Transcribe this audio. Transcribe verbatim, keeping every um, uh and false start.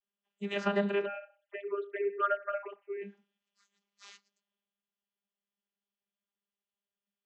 y deja de entrenar. Tengo seis horas para construir.